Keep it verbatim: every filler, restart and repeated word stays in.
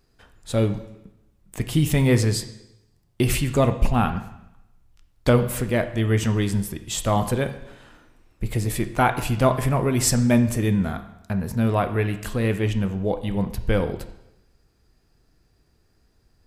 So the key thing is, is if you've got a plan, don't forget the original reasons that you started it, because if it, that if you don't if you're not really cemented in that, and there's no like really clear vision of what you want to build,